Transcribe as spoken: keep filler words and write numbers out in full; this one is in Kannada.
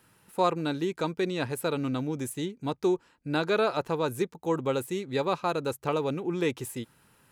ಫಾರ್ಮ್ನಲ್ಲಿ ಕಂಪನಿಯ ಹೆಸರನ್ನು ನಮೂದಿಸಿ ಮತ್ತು ನಗರ ಅಥವಾ ಜಿಪ್ ಕೋಡ್ ಬಳಸಿ ವ್ಯವಹಾರದ ಸ್ಥಳವನ್ನು ಉಲ್ಲೇಖಿಸಿ.